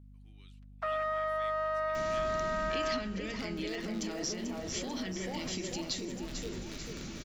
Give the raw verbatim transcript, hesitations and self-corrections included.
who was one of my favorites. eight hundred eleven thousand four hundred fifty-two.